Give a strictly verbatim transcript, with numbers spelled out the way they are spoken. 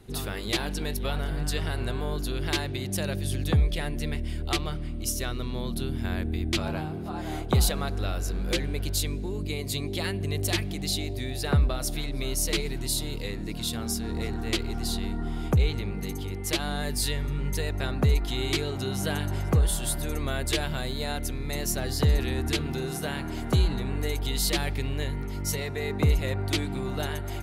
Lütfen yardım et bana, cehennem oldu her bir taraf. Üzüldüm kendime ama isyanım oldu her bir para. Yaşamak lazım ölmek için, bu gencin kendini terk edişi. Düzenbaz filmi seyredişi, eldeki şansı elde edişi. Elimdeki tacım, tepemdeki yıldızlar. Koşuşturmaca hayatım, mesajları dımdızlar. Dilimdeki şarkının sebebi hep duygular.